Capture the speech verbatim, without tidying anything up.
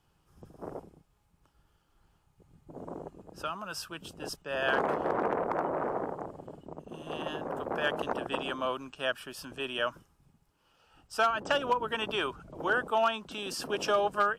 So I'm going to switch this back and go back into video mode and capture some video. So I tell you what we're going to do. We're going to switch over